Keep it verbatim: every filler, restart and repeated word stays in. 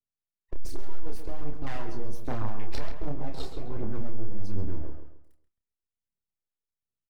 It's not the storm clouds was found. What the next would have remembered his window.